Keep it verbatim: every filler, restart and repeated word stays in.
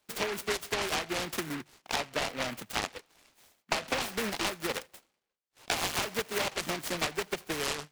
Holy Spirit story, I guarantee you, I've got one to top it. My point being, I get it. I get the apprehension, I get the fear,